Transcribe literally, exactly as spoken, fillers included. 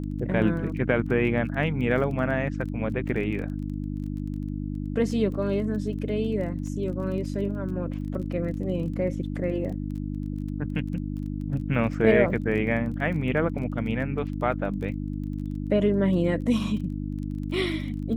¿Qué tal, Ajá. qué tal te digan, ay, mira la humana esa, como es de creída? Pero si yo con ellos no soy creída, si yo con ellos soy un amor, porque me tenían que decir creída. No sé, Pero, que te digan, ay, mírala como camina en dos patas, ve. pero imagínate,